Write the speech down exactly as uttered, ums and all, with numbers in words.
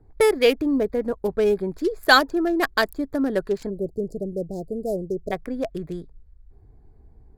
Water rating మెథఢ్ను ఉపయోగించి సాధ్యమైన అత్యుత్తమ లొకేషన్ గుర్తించడంలో భాగంగా ఉండే ప్రక్రియ ఇది.